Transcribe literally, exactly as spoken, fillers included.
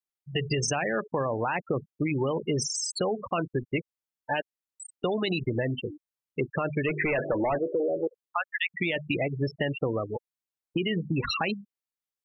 the desire for a lack of free will is so contradictory at so many dimensions. It's contradictory at the logical level, contradictory at the existential level. It is the height